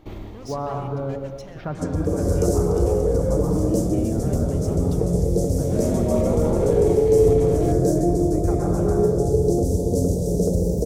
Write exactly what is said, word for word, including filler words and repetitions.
Guarda, puxar a